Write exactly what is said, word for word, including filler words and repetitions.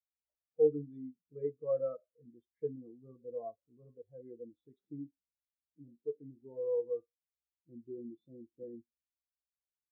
holding the blade guard up and just trimming a little bit off, a little bit heavier than a sixteenth, and then flipping the drawer over and doing the same thing.